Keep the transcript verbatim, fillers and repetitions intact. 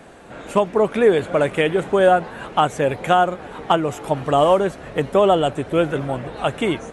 son proclives para que ellos puedan acercar a los compradores en todas las latitudes del mundo. Aquí